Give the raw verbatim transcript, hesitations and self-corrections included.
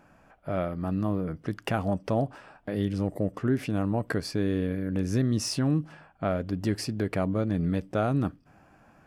euh, maintenant euh, plus de quarante ans, et ils ont conclu finalement que c'est les émissions euh, de dioxyde de carbone et de méthane